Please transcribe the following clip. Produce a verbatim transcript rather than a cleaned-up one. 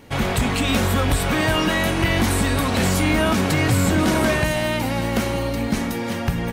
To keep from spilling into the sea of disarray.